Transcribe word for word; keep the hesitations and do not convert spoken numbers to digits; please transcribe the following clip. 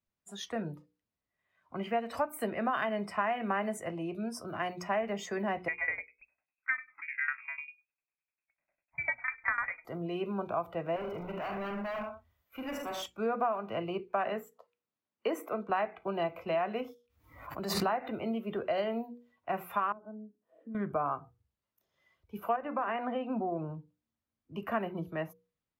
es stimmt. Und ich werde trotzdem immer einen Teil meines Erlebens und einen Teil der Schönheit der im Leben und auf der Welt, im Miteinander, vieles, was spürbar und erlebbar ist, ist und bleibt unerklärlich und es bleibt im individuellen Erfahren fühlbar. Die Freude über einen Regenbogen, die kann ich nicht messen.